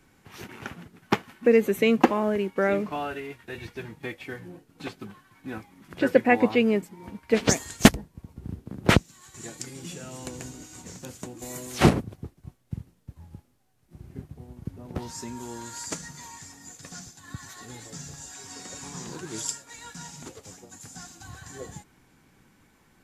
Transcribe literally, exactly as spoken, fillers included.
But it's the same quality, bro. Same quality, they're just different picture. Just the, you know. Just the packaging is different. You got mini shells, you got festival balls, triples, doubles, singles. Oh, look at this.